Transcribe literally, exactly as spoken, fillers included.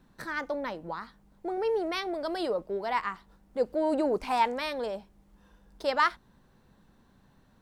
คานตรงไหนวะมึงไม่มีแม่งมึงก็ไม่อยู่กับกูก็ได้อะเดี๋ยวกูอยู่แทนแม่งเลยโอเคปะ